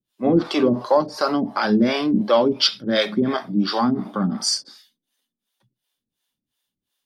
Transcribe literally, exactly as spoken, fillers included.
Molti lo accostano all"'Ein Deutsches Requiem" di Johann Brahms.